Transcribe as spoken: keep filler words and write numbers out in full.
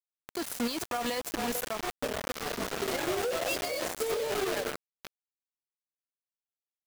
Тут СМИ справляется быстро.